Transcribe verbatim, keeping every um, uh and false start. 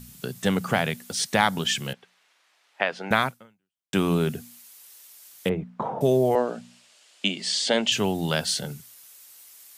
the Democratic establishment has not understood a core, essential lesson